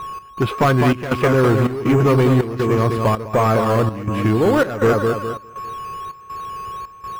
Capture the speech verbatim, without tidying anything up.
Just find the Zcast on there, even though maybe you're listening on Spotify or on YouTube or wherever.